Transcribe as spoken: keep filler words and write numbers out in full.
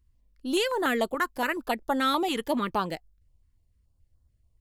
Leave நாள்ல கூட current cut பண்ணாம இருக்க மாட்டாங்க.